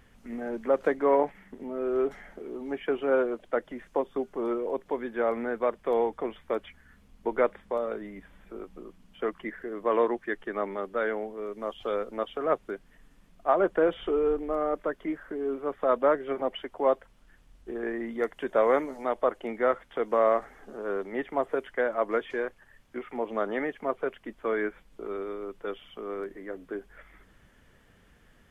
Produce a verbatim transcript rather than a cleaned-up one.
Dlatego myślę, że w taki sposób odpowiedzialny warto korzystać z bogactwa i z wszelkich walorów, jakie nam dają nasze, nasze lasy. Ale też na takich zasadach, że na przykład, jak czytałem, na parkingach trzeba mieć maseczkę, a w lesie już można nie mieć maseczki, co jest też jakby